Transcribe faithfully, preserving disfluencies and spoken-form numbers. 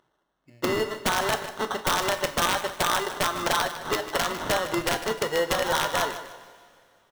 देव तालक सुख तालक दाद ताल साम्राज्य क्रमशः विघटित हृदय लागल।